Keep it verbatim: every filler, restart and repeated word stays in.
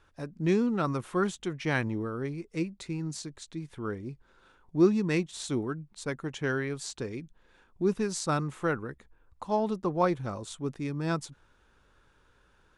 At noon on the first of January, eighteen sixty-three, William H. Seward, Secretary of State, with his son Frederick, called at the White House with the emancipation